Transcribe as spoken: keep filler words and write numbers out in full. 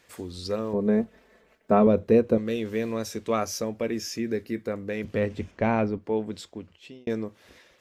fusão, né? Tava até também vendo uma situação parecida aqui também, perto de casa, o povo discutindo.